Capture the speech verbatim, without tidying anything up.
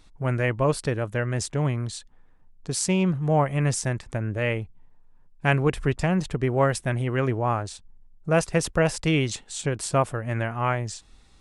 when they boasted of their misdoings, to seem more innocent than they, and would pretend to be worse than he really was, lest his prestige should suffer in their eyes.